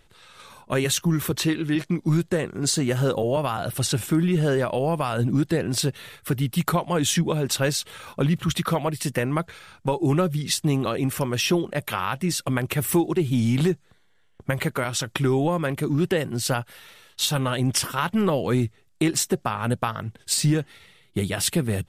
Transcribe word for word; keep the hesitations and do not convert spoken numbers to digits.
Og jeg skulle fortælle, hvilken uddannelse jeg havde overvejet. For selvfølgelig havde jeg overvejet en uddannelse, fordi de kommer i syvoghalvtreds, og lige pludselig kommer de til Danmark, hvor undervisning og information er gratis, og man kan få det hele. Man kan gøre sig klogere, man kan uddanne sig. Så når en tretten-årig ældste barnebarn siger, ja, jeg skal være